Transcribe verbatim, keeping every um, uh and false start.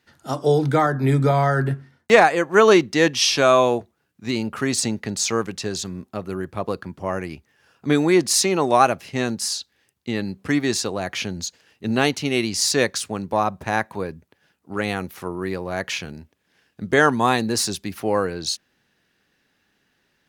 uh, old guard, new guard. Yeah, it really did show the increasing conservatism of the Republican Party. I mean, we had seen a lot of hints in previous elections. In nineteen eighty-six, when Bob Packwood ran for re-election, and bear in mind, this is before his